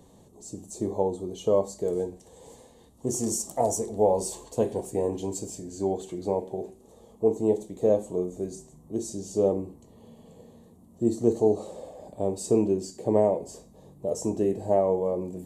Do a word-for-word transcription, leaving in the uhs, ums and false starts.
You see the two holes where the shafts go in. This is as it was, taken off the engine, so this exhaust, for example. One thing you have to be careful of is this is um, these little um, cylinders come out. That's indeed how um, the